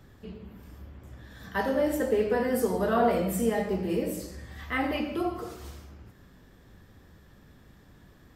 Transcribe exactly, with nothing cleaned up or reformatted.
Otherwise, the paper is overall N C E R T based, and it took